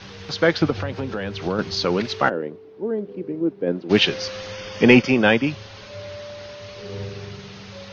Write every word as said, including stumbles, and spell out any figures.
Prospects of the Franklin grants weren't so inspiring, or in keeping with Ben's wishes. In eighteen ninety,